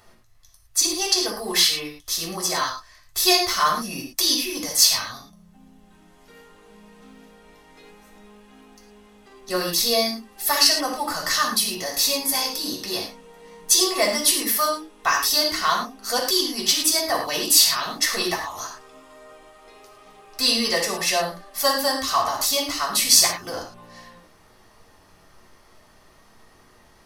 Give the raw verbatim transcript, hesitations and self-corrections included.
今天这个故事题目叫《天堂与地狱的墙》。有一天，发生了不可抗拒的天灾地变，惊人的飓风把天堂和地狱之间的围墙吹倒了。地狱的众生纷纷跑到天堂去享乐，